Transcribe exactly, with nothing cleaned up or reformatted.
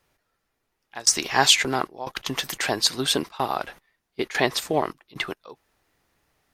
As the astronaut walked into the translucent pod, it transformed into an open